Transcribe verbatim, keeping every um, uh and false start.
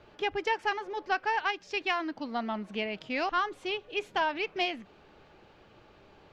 Yapacaksanız mutlaka ayçiçek yağını kullanmanız gerekiyor. Hamsi, istavrit, mezgit.